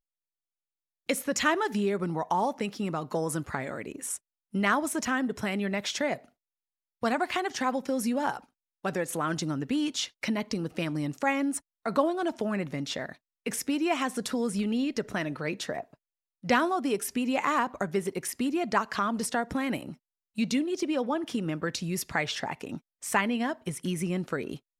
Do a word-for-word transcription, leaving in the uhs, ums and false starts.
It's the time of year when we're all thinking about goals and priorities. Now is the time to plan your next trip. Whatever kind of travel fills you up, whether it's lounging on the beach, connecting with family and friends, or going on a foreign adventure, Expedia has the tools you need to plan a great trip. Download the Expedia app or visit Expedia dot com to start planning. You do need to be a One Key member to use price tracking. Signing up is easy and free.